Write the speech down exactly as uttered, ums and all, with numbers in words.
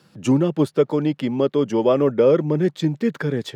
જૂના પુસ્તકોની કિંમતો જોવાનો ડર મને ચિંતિત કરે છે.